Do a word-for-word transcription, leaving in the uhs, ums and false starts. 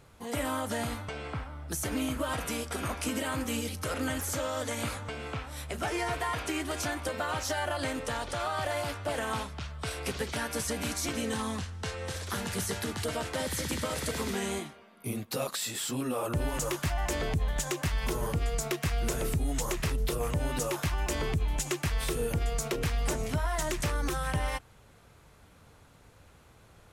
Piove, ma se mi guardi con occhi grandi ritorna il sole. E voglio darti duecento baci al rallentatore, però che peccato se dici di no. Anche se tutto va a pezzi ti porto con me. In taxi sulla luna, uh, lei fuma tutta nuda, sì. E poi alta mare.